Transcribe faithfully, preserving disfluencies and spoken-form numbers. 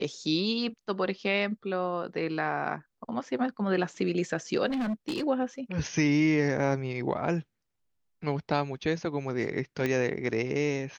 Egipto, por ejemplo, de la, ¿cómo se llama? Como de las civilizaciones antiguas, así. Sí, a mí igual. Me gustaba mucho eso, como de historia de Grecia,